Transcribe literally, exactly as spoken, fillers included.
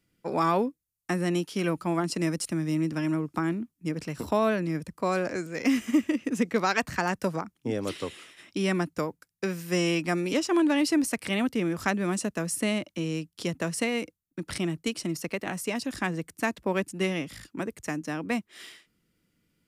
וואו, אז אני כאילו, כמובן שאני אוהבת שאתם מביאים לי דברים לאולפן, אני אוהבת לאכול, אני אוהבת הכל, זה כבר התחלה טובה. יהיה מתוק. יהיה מתוק, וגם יש המון דברים שמסקרנים אותי, במיוחד במה שאתה עושה, כי אתה עושה, מבחינתי, כשאני מסתכלת על העשייה שלך, זה קצת פורץ דרך. מה זה קצת? זה הרבה.